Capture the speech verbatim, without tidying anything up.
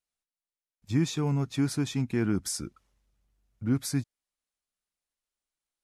重症の中枢神経ループス、ループス